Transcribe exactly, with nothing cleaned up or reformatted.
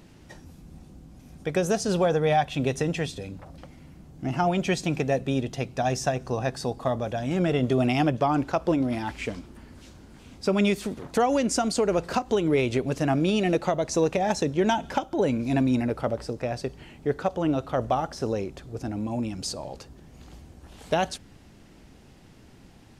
Because this is where the reaction gets interesting. I mean, how interesting could that be to take dicyclohexyl carbodiimide and do an amide bond coupling reaction? So when you th throw in some sort of a coupling reagent with an amine and a carboxylic acid, you're not coupling an amine and a carboxylic acid, you're coupling a carboxylate with an ammonium salt. That's